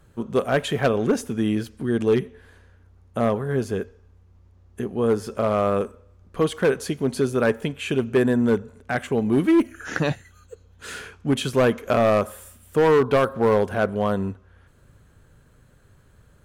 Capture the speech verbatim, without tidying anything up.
The, I actually had a list of these, weirdly. Uh, where is it? It was uh, post-credit sequences that I think should have been in the actual movie. Which is like uh, Thor Dark World had one.